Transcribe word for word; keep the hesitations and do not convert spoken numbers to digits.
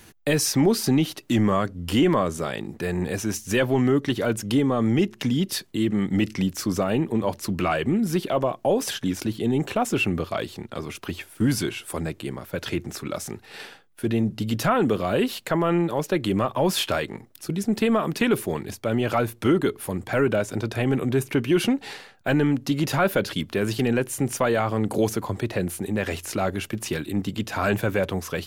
Es muss nicht immer GEMA sein, denn es ist sehr wohl möglich, als GEMA-Mitglied eben Mitglied zu sein und auch zu bleiben, sich aber ausschließlich in den klassischen Bereichen, also sprich physisch, von der GEMA vertreten zu lassen. Für den digitalen Bereich kann man aus der GEMA aussteigen. Zu diesem Thema am Telefon ist bei mir Ralf Böge von Paradise Entertainment und Distribution, einem Digitalvertrieb, der sich in den letzten zwei Jahren große Kompetenzen in der Rechtslage speziell im digitalen Verwertungsrecht